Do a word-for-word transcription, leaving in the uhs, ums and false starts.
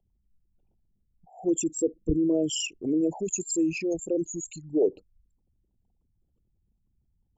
Хочется, понимаешь, у меня хочется еще французский год.